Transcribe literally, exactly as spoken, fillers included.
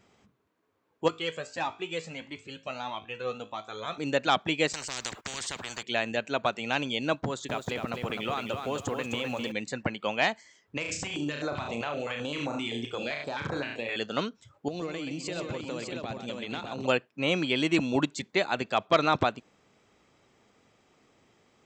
Okay, first application எப்படி fill பண்ணலாம் அப்படின்றத வந்து பார்த்துடலாம். இந்த இடத்துல அப்ளிகேஷன்ஸ் ஆஃப் த போஸ்ட் அப்படின்னு இருக்குல்ல, இந்த இடத்துல பார்த்தீங்கன்னா நீங்கள் என்ன போஸ்ட்டுக்கு அப்ளை பண்ண போறீங்களோ அந்த போஸ்ட்டோட நேம் வந்து மென்ஷன் பண்ணிக்கோங்க. நெக்ஸ்ட் இந்த இடத்துல பார்த்தீங்கன்னா உங்களோட நேம் வந்து எழுதிக்கோங்க, கேபிட்டல் லெட்டர் எழுதணும். உங்களோட இனிஷியலை பொறுத்த வரைக்கும் பார்த்தீங்க அப்படின்னா உங்கள் நேம் எழுதி முடிச்சுட்டு அதுக்கப்புறம் தான் பார்த்தீங்க